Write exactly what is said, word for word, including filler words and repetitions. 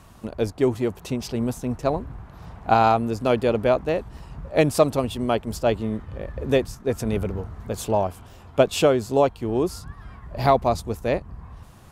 is guilty of potentially missing talent. Um, there's no doubt about that. And sometimes you make a mistake, and that's, that's inevitable, that's life. But shows like yours help us with that.